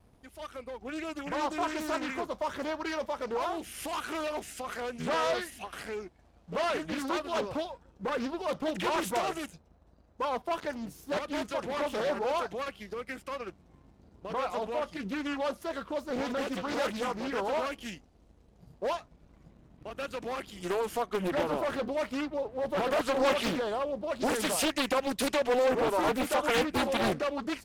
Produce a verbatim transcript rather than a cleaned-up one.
You fucking dog. What are you gonna do? What are you gonna do? Fucking son, you got the fucking here. What are you gonna fucking do? Oh fucking, oh fucking, right? Fucking. Right, you look like Paul. Right, you look like Paul Bosch, bro. Bro, I'll fucking slap you fucking across the head, right? Don't get started. Bro, I'll fucking give you one second across the head, make you breathe out your here, right? What? My dad's a blackie, you don't fucking me, brother. That's a fucking blackie? What, what, my dad's a blackie. What's the Sydney double two double O, brother? I be fucking eight fifty. Double dick